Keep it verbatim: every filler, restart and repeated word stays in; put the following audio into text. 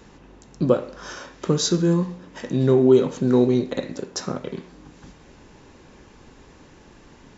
but Percival had no way of knowing at the time